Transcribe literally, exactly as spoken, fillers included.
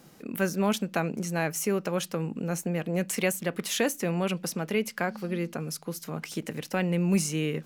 Возможно, там, не знаю, в силу того, что у нас, например, нет средств для путешествий, мы можем посмотреть, как выглядит там искусство, какие-то виртуальные музеи.